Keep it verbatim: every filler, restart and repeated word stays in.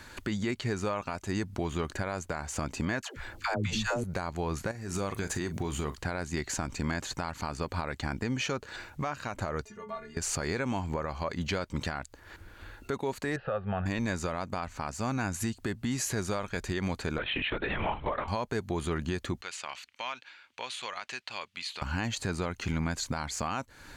به یک هزار قطعه بزرگتر از ده سانتی متر و بیش از دوازده هزار قطعه بزرگتر از یک سانتی متر در فضا پراکنده میشد و خطراتی را برای سایر ماهواره‌ها ایجاد میکرد. به گفته سازمان‌های نظارت بر فضا، نزدیک به بیست هزار قطعه متلاشی شده ماهواره‌ها به بزرگی توپ سافتبال با سرعت تا بیست و هشت هزار کیلومتر در ساعت